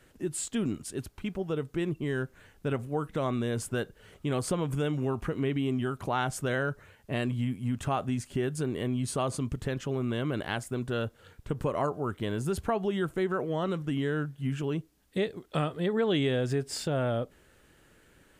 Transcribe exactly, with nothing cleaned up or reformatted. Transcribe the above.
it's students. It's people that have been here that have worked on this, that, you know, some of them were maybe in your class there, and you, you taught these kids and, and you saw some potential in them and asked them to, to put artwork in. Is this probably your favorite one of the year usually? It uh, it really is. It's uh,